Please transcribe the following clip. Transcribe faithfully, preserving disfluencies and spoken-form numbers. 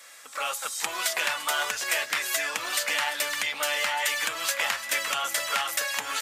Просто пушка, малышка, безделушка, любимая игрушка. Ты просто, просто пушка.